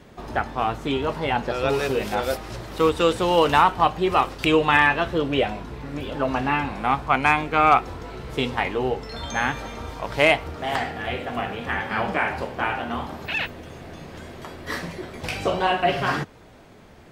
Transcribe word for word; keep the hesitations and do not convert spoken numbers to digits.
จับคอซีก็พยายามจะสู้คืนนะสู้สู้สู้เนาะพอพี่บอกคิวมาก็คือเหวี่ยงลงมานั่งเนาะพอนั่งก็ซีนถ่ายรูปนะโอเคแม่ไหนจังหวะนี้หาหาโอกาสสบตากันเนาะสมนานไปค่ะ